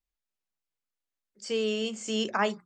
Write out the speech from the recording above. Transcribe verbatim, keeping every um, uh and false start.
Sí, sí, ay.